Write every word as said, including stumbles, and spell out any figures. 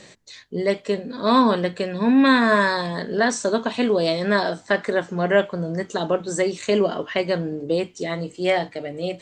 لكن اه لكن هما، لا الصداقة حلوة يعني. انا فاكرة في مرة كنا بنطلع برضو زي خلوة او حاجة من بيت يعني فيها كبنات،